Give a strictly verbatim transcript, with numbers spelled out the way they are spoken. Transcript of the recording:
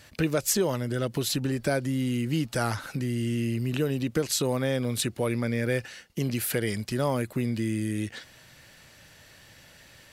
privazione della possibilità di vita di milioni di persone non si può rimanere indifferenti, no? E quindi